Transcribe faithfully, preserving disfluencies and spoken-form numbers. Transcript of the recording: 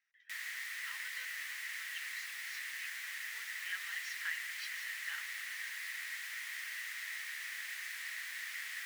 Auch in der Wohnung von Joe Stolzini wurden mehrmals feindliche Sender abgehört.